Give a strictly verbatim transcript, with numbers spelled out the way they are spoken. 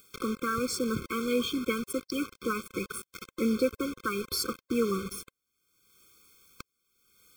comparison of energy density of plastics in different types of fuels.